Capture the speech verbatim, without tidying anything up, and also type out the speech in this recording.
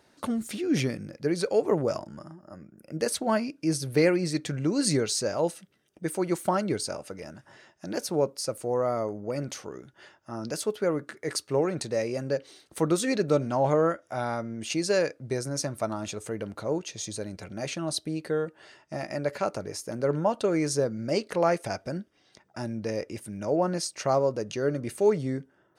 confusion, there is overwhelm. Um, and that's why it's very easy to lose yourself before you find yourself again. And that's what Sephora went through. Uh, that's what we're exploring today. And uh, for those of you that don't know her, um, she's a business and financial freedom coach. She's an international speaker uh, and a catalyst. And her motto is uh, make life happen. And uh, if no one has traveled that journey before you,